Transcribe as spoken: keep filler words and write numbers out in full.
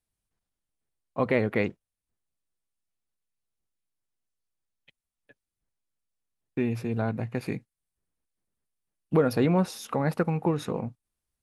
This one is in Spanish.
Ok, ok. Sí, sí, la verdad es que sí. Bueno, seguimos con este concurso.